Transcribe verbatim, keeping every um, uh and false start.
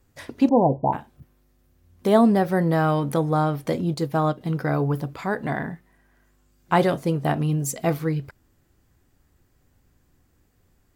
People like that. They'll never know the love that you develop and grow with a partner. I don't think that means every